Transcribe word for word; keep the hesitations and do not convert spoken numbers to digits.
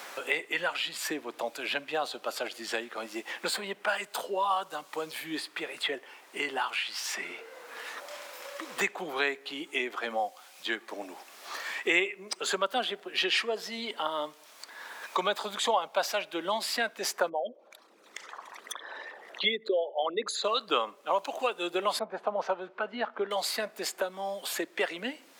Élargissez vos tentes. J'aime bien ce passage d'Isaïe quand il dit « Ne soyez pas étroits d'un point de vue spirituel. Élargissez. Découvrez qui est vraiment Dieu pour nous. » Et ce matin, j'ai, j'ai choisi un, comme introduction un passage de l'Ancien Testament qui est en, en Exode. Alors pourquoi de, de l'Ancien Testament? Ça ne veut pas dire que l'Ancien Testament s'est périmé.